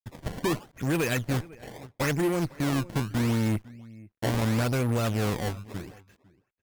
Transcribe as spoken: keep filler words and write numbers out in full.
really, I just, everyone seems to be on another level of grief.